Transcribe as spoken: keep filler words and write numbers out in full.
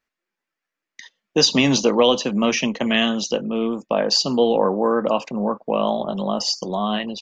This means that relative motion commands that move by a symbol or word often work well unless the line is